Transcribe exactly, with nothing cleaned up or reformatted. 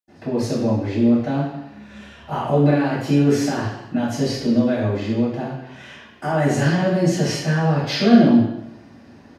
spôsobom života a obrátil sa na cestu nového života, ale zároveň sa stáva členom